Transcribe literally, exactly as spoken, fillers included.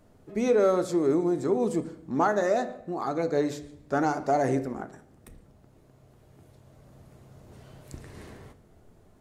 પી રહ્યો છું એવું હું જોઉં છું, માટે હું આગળ કહીશ તના તારા હિત માટે.